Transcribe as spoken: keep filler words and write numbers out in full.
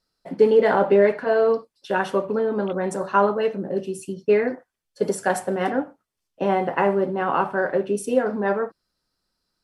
Danita Alberico, Joshua Bloom, and Lorenzo Holloway from O G C here to discuss the matter. And I would now offer O G C or whomever